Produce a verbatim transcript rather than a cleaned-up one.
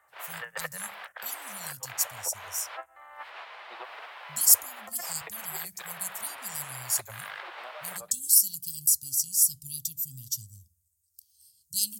from other unrelated species. This probably happened around twenty-three million years ago when the two coelacanth species separated from each other. The